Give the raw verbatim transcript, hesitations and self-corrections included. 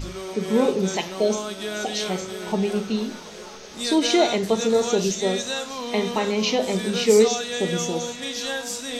to grow in sectors such as community, social and personal services, and financial and insurance services.